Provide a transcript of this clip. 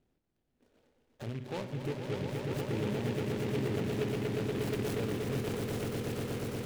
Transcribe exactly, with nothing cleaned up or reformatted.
An important difference is the